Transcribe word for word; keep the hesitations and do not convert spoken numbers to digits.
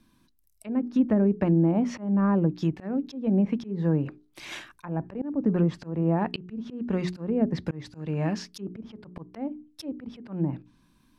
Ένα κύτταρο είπε ναι σε ένα άλλο κύτταρο και γεννήθηκε η ζωή. Αλλά πριν από την προϊστορία υπήρχε η προϊστορία της προϊστορίας και υπήρχε το ποτέ και υπήρχε το ναι.